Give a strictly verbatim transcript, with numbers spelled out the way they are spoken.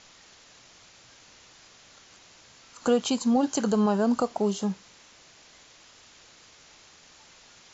включить мультик домовенка кузю